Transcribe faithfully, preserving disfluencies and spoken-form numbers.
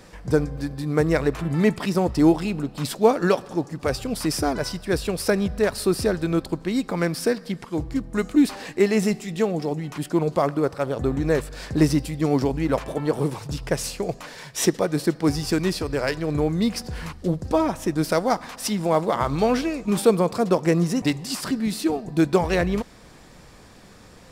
d'une manière la plus méprisante et horrible qui soit, leur préoccupation, c'est ça, la situation sanitaire, sociale de notre pays, quand même celle qui préoccupe le plus. Et les étudiants aujourd'hui, puisque l'on parle d'eux à travers de l'U N E F, les étudiants aujourd'hui, leur première revendication, c'est pas de se positionner sur des réunions non mixtes ou pas, c'est de savoir s'ils vont avoir à manger. Nous sommes en train d'organiser des distributions de denrées alimentaires.